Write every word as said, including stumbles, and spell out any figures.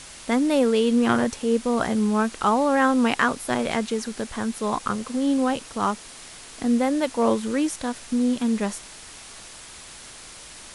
Then they laid me on a table and marked all around my outside edges with a pencil on clean white cloth, and then the girls restuffed me and dressed me.